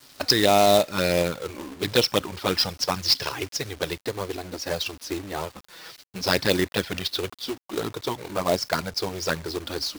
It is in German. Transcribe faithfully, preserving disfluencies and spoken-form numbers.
hatte ja äh, einen Wintersportunfall schon zwanzig dreizehn. Überlegt dir mal, wie lange das her ist, schon zehn Jahre. Und seither lebt er völlig zurückgezogen und man weiß gar nicht so, wie sein Gesundheitszustand